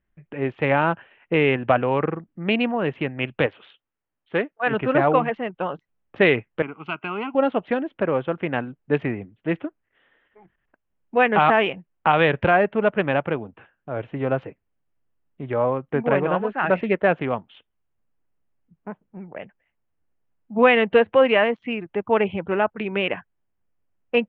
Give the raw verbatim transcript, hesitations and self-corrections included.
eh, sea eh, el valor mínimo de cien mil pesos, ¿sí? El Bueno, que tú lo sea un... escoges entonces. Sí, pero, o sea, te doy algunas opciones, pero eso al final decidimos. ¿Listo? Bueno, A, está bien. a ver, trae tú la primera pregunta, a ver si yo la sé. Y yo te traigo Bueno, la, vamos a la ver. siguiente, así vamos. Bueno. Bueno, entonces podría decirte, por ejemplo, la primera. ¿En